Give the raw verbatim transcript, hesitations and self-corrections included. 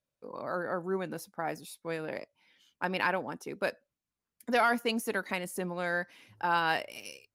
or, or ruin the surprise or spoiler it. I mean, I don't want to, but there are things that are kind of similar. Uh,